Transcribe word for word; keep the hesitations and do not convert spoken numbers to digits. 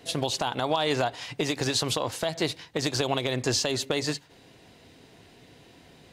Simple stat. Now, why is that? Is it because it's some sort of fetish? Is it because they want to get into safe spaces?